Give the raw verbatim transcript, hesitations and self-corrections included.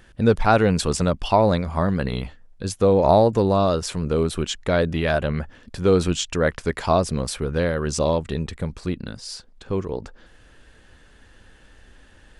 and the patterns was an appalling harmony, as though all the laws from those which guide the atom to those which direct the cosmos were there resolved into completeness, totaled.